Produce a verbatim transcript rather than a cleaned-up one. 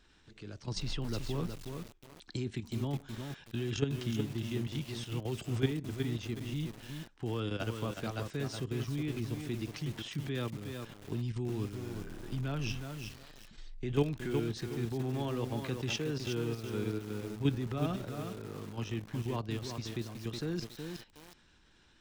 qui est la transition de la foi. Et effectivement, les jeunes qui, des J M J qui se sont retrouvés depuis les J M J pour euh, à la fois faire la fête, se réjouir. Ils ont fait des clips superbes au niveau euh, image. Et donc, euh, c'était des beaux moments. Alors en catéchèse, euh, euh, beau débat. Euh, moi j'ai pu voir d'ailleurs ce qui se fait dans le diocèse.